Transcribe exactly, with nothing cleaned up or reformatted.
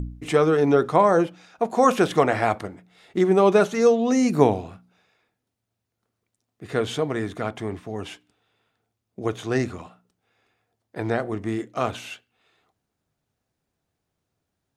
each other in their cars, of course that's going to happen, even though that's illegal. Because somebody has got to enforce what's legal, and that would be us.